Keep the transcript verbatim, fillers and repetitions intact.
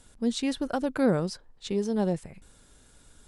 When she is with other girls, she is another thing.